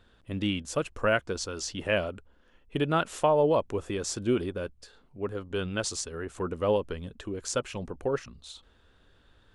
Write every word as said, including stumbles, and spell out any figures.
Indeed, such practice as he had, he did not follow up with the assiduity that would have been necessary for developing it to exceptional proportions.